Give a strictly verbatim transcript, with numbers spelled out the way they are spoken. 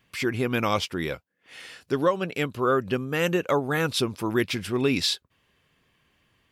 captured him in Austria. The Roman emperor demanded a ransom for Richard's release.